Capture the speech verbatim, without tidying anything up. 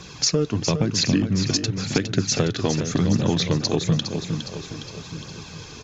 Zeit- und Arbeitsleben ist der perfekte Zeitraum für einen Auslandsaufenthalt.